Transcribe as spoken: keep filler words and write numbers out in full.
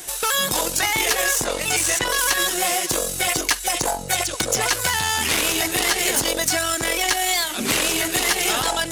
mucho quiero 이제 무슨 해줘 해줘 정말 미안해 집에 전화해 미안해